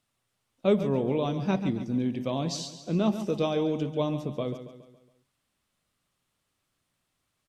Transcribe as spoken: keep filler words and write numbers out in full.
Overall, I'm happy with the new device, enough that I ordered one for both.